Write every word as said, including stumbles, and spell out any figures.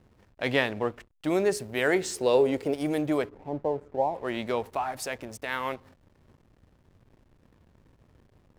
Again, we're doing this very slow. You can even do a tempo squat where you go five seconds down,